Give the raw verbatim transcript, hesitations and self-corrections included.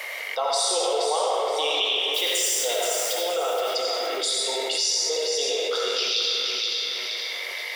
Dans ce roman, Eric Kietzner tourne à ridicules snopisme et les préjugés.